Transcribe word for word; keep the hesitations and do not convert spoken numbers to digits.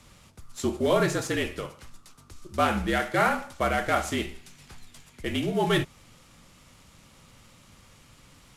Sus jugadores hacen esto. Van de acá para acá, sí. En ningún momento